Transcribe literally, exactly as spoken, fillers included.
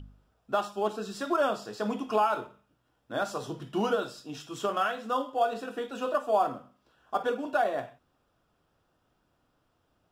das forças de segurança. Isso é muito claro. Né? Essas rupturas institucionais não podem ser feitas de outra forma. A pergunta é,